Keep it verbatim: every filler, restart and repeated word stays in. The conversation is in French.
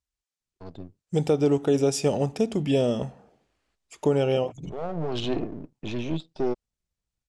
Pardon. Mais t'as des localisations en tête ou bien tu connais rien? Ouais, moi j'ai j'ai juste euh,